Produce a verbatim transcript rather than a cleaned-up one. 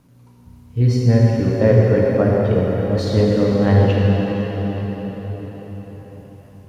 His nephew Edward Butkin was general manager.